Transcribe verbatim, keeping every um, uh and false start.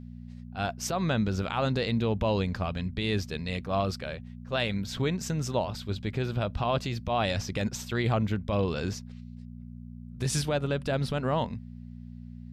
Uh, some members of Allender Indoor Bowling Club in Bearsden near Glasgow claim Swinson's loss was because of her party's bias against three hundred bowlers. This is where the Lib Dems went wrong.